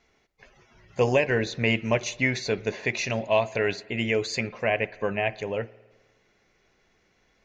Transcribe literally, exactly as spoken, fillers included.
The letters made much use of the fictional author's idiosyncratic vernacular.